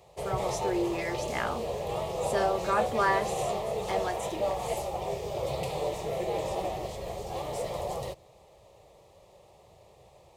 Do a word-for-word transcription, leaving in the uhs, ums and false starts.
for almost three years now. So God bless, and let's do this.